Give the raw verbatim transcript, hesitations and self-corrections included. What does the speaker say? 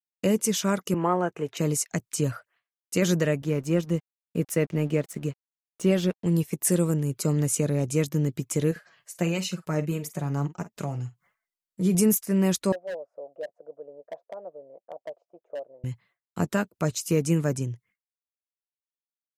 Эти шарки мало отличались от тех. Те же дорогие одежды и цепь на герцоге, те же унифицированные темно-серые одежды на пятерых, стоящих по обеим сторонам от трона. Единственное, что волосы у герцога были не каштановыми, а почти черными, а так почти один в один.